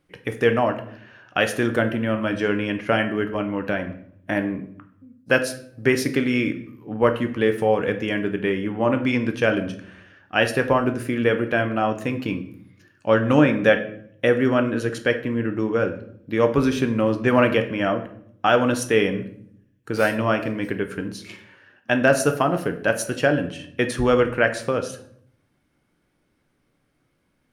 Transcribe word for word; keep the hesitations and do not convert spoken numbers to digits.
If they're not, I still continue on my journey and try and do it one more time. And that's basically what you play for at the end of the day. You want to be in the challenge. I step onto the field every time now thinking or knowing that everyone is expecting me to do well. The opposition knows they want to get me out. I want to stay in because I know I can make a difference. And that's the fun of it. That's the challenge. It's whoever cracks first.